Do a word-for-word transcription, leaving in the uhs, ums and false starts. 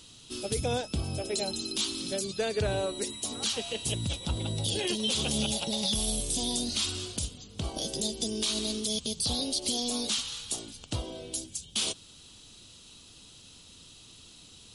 Tapi ka nga, tapi ka. Ganda, grabe.